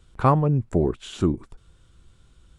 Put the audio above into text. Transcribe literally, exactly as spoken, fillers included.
Common forsooth.